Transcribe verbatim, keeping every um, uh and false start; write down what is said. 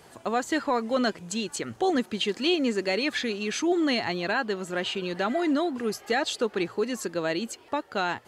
Во всех вагонах дети. Полные впечатлений, загоревшие и шумные. Они рады возвращению домой, но грустят, что приходится говорить «пока».